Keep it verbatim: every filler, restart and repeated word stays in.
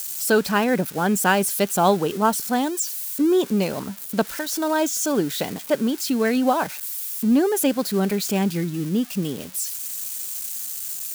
So tired of one-size-fits-all weight loss plans? Meet Noom, the personalized solution that meets you where you are. Noom is able to understand your unique needs.